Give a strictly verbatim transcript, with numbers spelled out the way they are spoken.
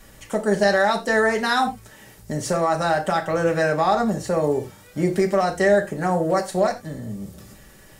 cookers that are out there right now. And so I thought I'd talk a little bit about them, and so you people out there can know what's what and